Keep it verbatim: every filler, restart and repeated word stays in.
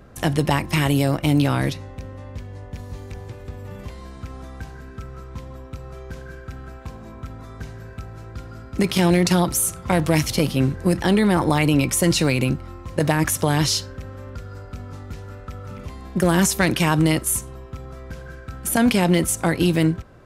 of the back patio and yard. The countertops are breathtaking, with undermount lighting accentuating the backsplash. Glass front cabinets. Some cabinets are even